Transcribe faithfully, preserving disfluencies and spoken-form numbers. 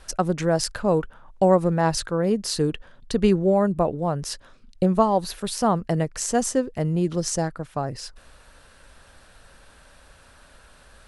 of a dress coat or of a masquerade suit to be worn but once involves for some an excessive and needless sacrifice.